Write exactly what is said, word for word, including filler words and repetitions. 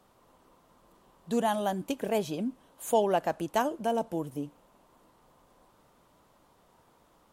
Durant l'Antic Règim fou la capital de Lapurdi.